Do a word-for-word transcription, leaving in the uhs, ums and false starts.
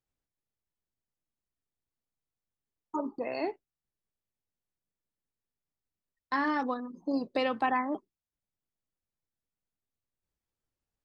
Ok. Ah, bueno, sí, pero para...